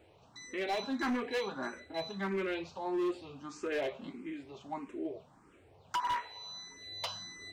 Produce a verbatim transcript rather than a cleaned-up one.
And I think I'm okay with that. I think I'm going to install this and just say I can't use this one tool.